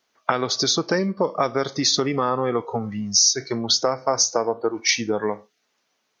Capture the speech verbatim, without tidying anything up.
Allo stesso tempo avvertì Solimano e lo convinse che Mustafa stava per ucciderlo.